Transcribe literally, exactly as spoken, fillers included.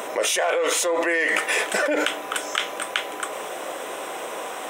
My shadow's so big.